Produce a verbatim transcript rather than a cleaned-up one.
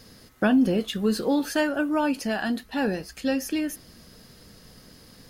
Brundage was also a writer and poet closely associated